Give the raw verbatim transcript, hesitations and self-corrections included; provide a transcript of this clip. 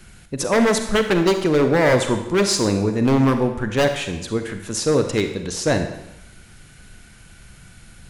Its almost perpendicular walls were bristling with innumerable projections which would facilitate the descent.